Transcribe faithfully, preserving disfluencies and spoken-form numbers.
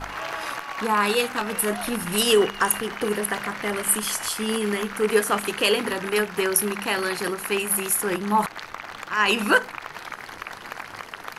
E aí ele tava dizendo que viu as pinturas da Capela Sistina e tudo. E eu só fiquei lembrando, meu Deus, o Michelangelo fez isso aí, morre raiva.